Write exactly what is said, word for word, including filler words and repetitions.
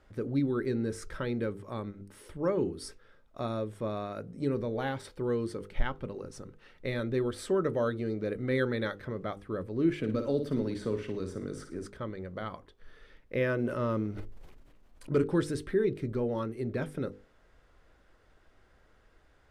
that we were in this kind of um, throes of, uh, you know, the last throes of capitalism. And they were sort of arguing that it may or may not come about through evolution, but ultimately socialism is, is coming about. And, um, but of course, this period could go on indefinitely.